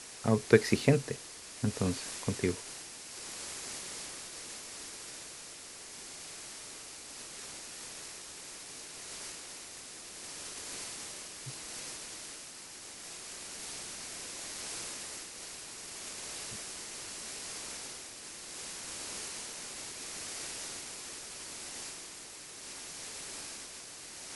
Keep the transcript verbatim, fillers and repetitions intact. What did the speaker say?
autoexigente, entonces, contigo.